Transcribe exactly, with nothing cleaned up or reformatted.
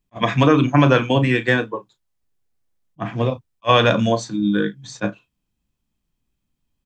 محمود عبد محمد الموني جامد برضه. محمود عبد- اه لا، ممثل مش سهل.